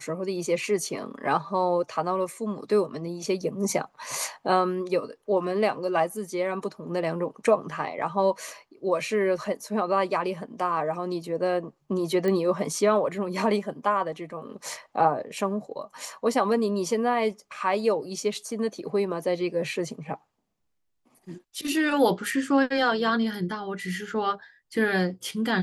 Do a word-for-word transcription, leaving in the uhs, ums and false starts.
时候的一些事情，然后谈到了父母对我们的一些影响。嗯，有的我们两个来自截然不同的两种状态，然后我是很从小到大压力很大，然后你觉得你觉得你又很希望我这种压力很大的这种呃生活。我想问你，你现在还有一些新的体会吗？在这个事情上？其实我不是说要压力很大，我只是说就是情感